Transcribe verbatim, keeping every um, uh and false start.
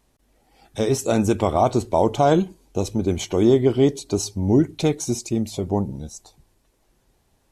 Er ist ein separates Bauteil, das mit dem Steuergerät des Multec-Systems verbunden ist.